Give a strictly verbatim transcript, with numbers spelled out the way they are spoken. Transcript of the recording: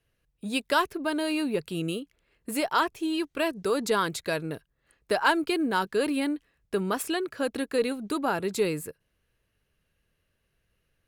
یہِ کَتھ بنٲیِو یٔقیٖنی زِ اَتھ یِیہِ پرٛٮ۪تھ دۄہ جانٛچ کرنہٕ، تہٕ اَمہِ کٮ۪ن ناکارۍیَن تہٕ مسلن خٲطرٕ کٔرِو دُبارٕ جٲیزٕ۔